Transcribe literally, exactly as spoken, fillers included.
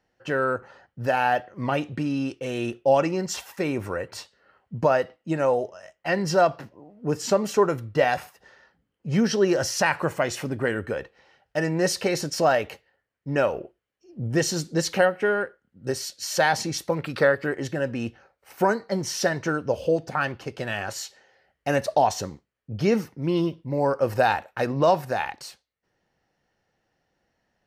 that might be a audience favorite, but, you know, ends up with some sort of death, usually a sacrifice for the greater good. And in this case, it's like, no, this is this character, this sassy, spunky character is going to be front and center the whole time kicking ass. And it's awesome. Give me more of that. I love that.